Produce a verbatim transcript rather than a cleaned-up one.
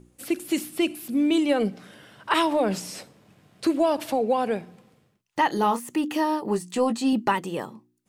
sixty-six million hours to walk for water. That last speaker was Georgie Badial.